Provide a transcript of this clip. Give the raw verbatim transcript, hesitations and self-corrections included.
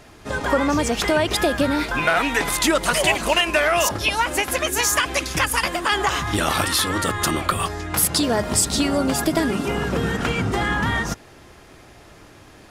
このままじゃ人は生きていけない。なんで月は助けに来ねえんだよ。地球は絶滅したって聞かされてたんだ。やはりそうだったのか。月は地球を見捨てたの？